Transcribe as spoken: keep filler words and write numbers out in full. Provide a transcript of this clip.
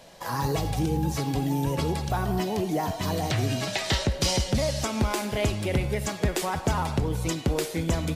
Aladin sembunyi rupamu ya Aladin. Reggae taman reggae reggae sampai patah, pusing-pusing yang